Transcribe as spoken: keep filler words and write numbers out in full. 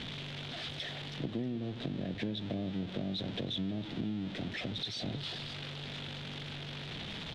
The green box on the address bar in the browser does not mean you can trust the site.